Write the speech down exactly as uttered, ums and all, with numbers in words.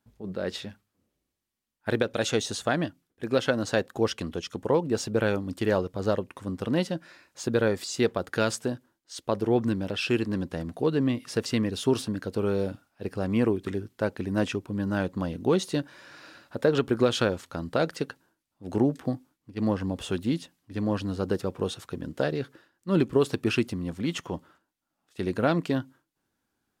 Удачи. Ребят, прощаюсь с вами. Приглашаю на сайт кошкин точка про, где собираю материалы по заработку в интернете, собираю все подкасты с подробными расширенными тайм-кодами и со всеми ресурсами, которые рекламируют или так или иначе упоминают мои гости, а также приглашаю в ВКонтактик, в группу, где можем обсудить, где можно задать вопросы в комментариях, ну или просто пишите мне в личку, в Телеграмке,